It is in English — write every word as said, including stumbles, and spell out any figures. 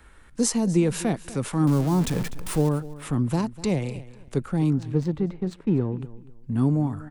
This had the effect the farmer wanted, for from that day the cranes visited his field no more.